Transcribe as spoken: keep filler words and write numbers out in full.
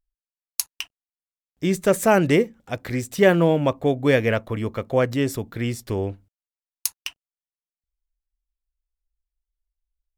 Easter Sunday, akristiano makongũyagĩra kũriũka kwa Jesu Kristo.